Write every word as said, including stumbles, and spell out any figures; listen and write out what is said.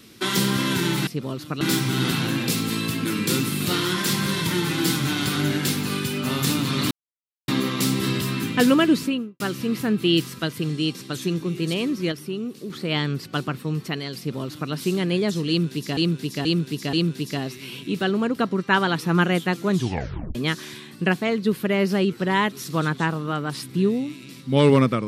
Si vols parlar... El número cinc, pels cinc sentits, pels cinc dits, pels cinc continents i els cinc oceans, pel perfum Chanel, si vols, per les cinc anelles olímpiques, olímpiques, olímpiques, olímpiques, i pel número que portava la samarreta quan jugava. Rafael Jofresa i Prats, bona tarda d'estiu. Molt bona tarda.